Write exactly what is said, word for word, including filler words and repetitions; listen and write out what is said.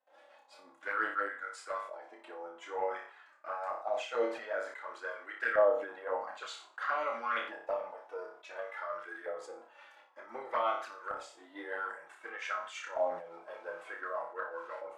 Some very, very good stuff I think you'll enjoy. Uh, I'll show it to you as it comes in. We did our video. I just kind of want to get done with the Gen Con videos and, and move on to the rest of the year and finish out strong and, and then figure out where we're going